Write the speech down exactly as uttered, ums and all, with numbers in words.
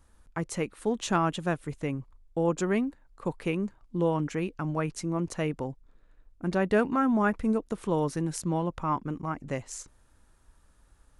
I take full charge of everything, ordering, cooking, laundry and waiting on table, and I don't mind wiping up the floors in a small apartment like this.